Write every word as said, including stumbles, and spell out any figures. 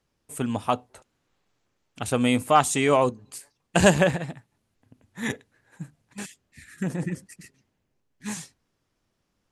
في المحطة عشان ما ينفعش يقعد.